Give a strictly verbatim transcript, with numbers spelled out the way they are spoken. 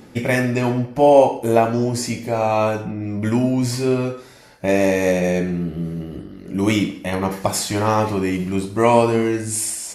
riprende un po' la musica blues, ehm, lui è un appassionato dei Blues Brothers,